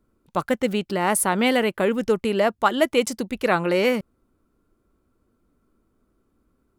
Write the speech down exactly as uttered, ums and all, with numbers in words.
பக்கத்து வீட்ல சமையலறை கழுவு தொட்டில பல்ல தேய்ச்சு துப்பிக்கிறாங்களே.